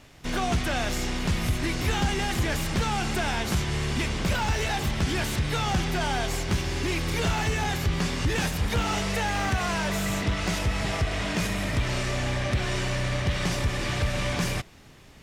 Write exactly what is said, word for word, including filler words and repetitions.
Escoltes, i calles i escoltes, i calles i escoltes, i calles i escoltes.